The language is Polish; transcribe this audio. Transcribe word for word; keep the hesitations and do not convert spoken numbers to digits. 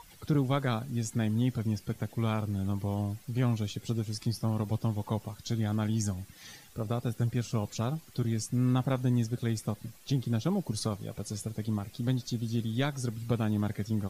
który, uwaga, jest najmniej pewnie spektakularny, no bo wiąże się przede wszystkim z tą robotą w okopach, czyli analizą, prawda? To jest ten pierwszy obszar, który jest naprawdę niezwykle istotny. Dzięki naszemu kursowi A P C Strategii Marki będziecie wiedzieli, jak zrobić badanie marketingowe.